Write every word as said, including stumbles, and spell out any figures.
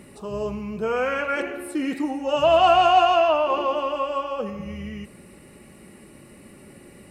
Tante vezzi tuoi